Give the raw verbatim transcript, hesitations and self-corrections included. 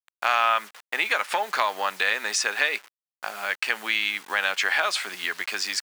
Um, and he got a phone call one day, and they said, hey, uh, can we rent out your house for the year? Because he's